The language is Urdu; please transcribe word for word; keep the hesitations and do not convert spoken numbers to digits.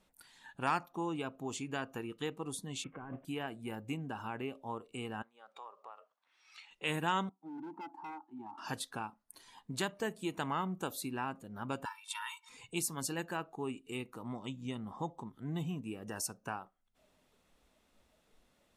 رات کو یا پوشیدہ طریقے پر اس نے شکار کیا یا دن دہاڑے اور اعلانیہ طور پر۔ احرام عمرہ کا تھا یا حج کا؟ جب تک یہ تمام تفصیلات نہ بتائی جائیں اس مسئلے کا کوئی ایک معین حکم نہیں دیا جا سکتا۔